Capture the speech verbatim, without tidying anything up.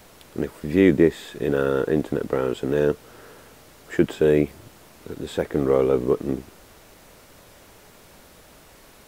And if we view this in our internet browser now, we should see that the second rollover button